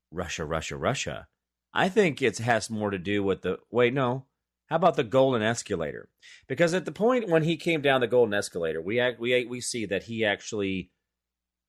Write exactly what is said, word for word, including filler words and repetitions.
Russia, Russia, Russia. I think it has more to do with the... Wait, no. How about the golden escalator? Because at the point when he came down the golden escalator, we we we see that he actually